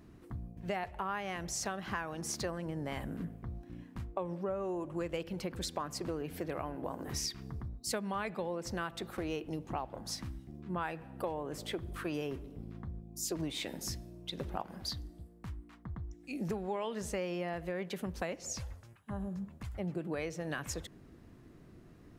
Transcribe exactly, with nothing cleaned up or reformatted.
that I am somehow instilling in them a road where they can take responsibility for their own wellness. So my goal is not to create new problems. My goal is to create solutions to the problems. The world is a uh, very different place, um, in good ways and not such.